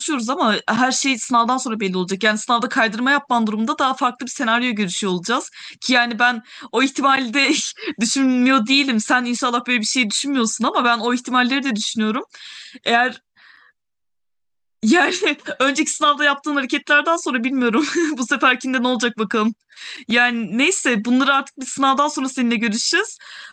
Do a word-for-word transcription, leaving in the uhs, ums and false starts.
çalışıyoruz ama her şey sınavdan sonra belli olacak. Yani sınavda kaydırma yapman durumunda daha farklı bir senaryo görüşüyor olacağız. Ki yani ben o ihtimali de düşünmüyor değilim. Sen inşallah böyle bir şey düşünmüyorsun ama ben o ihtimalleri de düşünüyorum. Eğer yani önceki sınavda yaptığın hareketlerden sonra bilmiyorum bu seferkinde ne olacak bakalım. Yani neyse bunları artık bir sınavdan sonra seninle görüşeceğiz.